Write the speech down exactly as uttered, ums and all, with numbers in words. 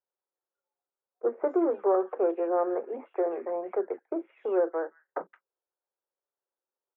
The city is located on the eastern bank of the Kish River.